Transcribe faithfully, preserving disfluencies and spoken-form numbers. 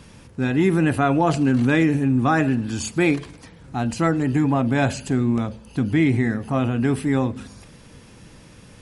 that even if I wasn't invited, invited to speak, I'd certainly do my best to uh, to be here, because I do feel